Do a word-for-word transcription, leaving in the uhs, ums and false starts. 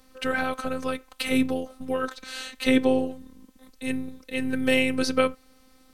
or how kind of like cable worked. Cable in in the main was about